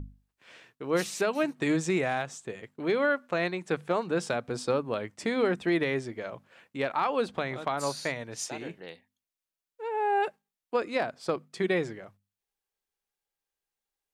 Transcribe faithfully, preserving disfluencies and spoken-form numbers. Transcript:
We're so enthusiastic. We were planning to film this episode like two or three days ago. Yet I was playing What's Final Fantasy. Saturday? Uh, well, yeah. So two days ago.